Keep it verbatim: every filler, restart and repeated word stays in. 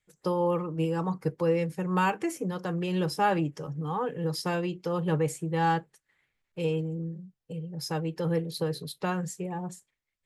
factor, digamos, que puede enfermarte, sino también los hábitos, ¿no? Los hábitos, la obesidad, el, el- los hábitos del uso de sustancias,